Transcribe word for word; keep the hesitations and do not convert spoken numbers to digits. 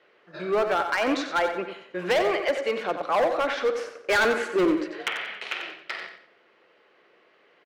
Bürger einschreiten, wenn es den Verbraucherschutz ernst nimmt.